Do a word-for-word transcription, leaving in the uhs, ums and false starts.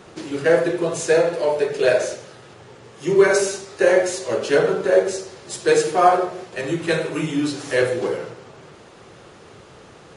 You have the concept of the class. U S text or German text specified, and you can reuse it everywhere.